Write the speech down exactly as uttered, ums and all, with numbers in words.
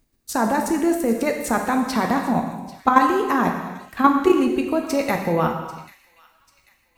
ᱥᱟᱫᱟᱥᱤᱫᱟᱹ ᱥᱮᱪᱮᱫ ᱥᱟᱛᱟᱢ ᱪᱷᱟᱰᱟ ᱦᱚᱸ ᱯᱟᱞᱤ ᱟᱨ ᱠᱷᱟᱢᱛᱤ ᱞᱤᱯᱤ ᱠᱚ ᱪᱮᱫ ᱟᱠᱚᱣᱟ᱾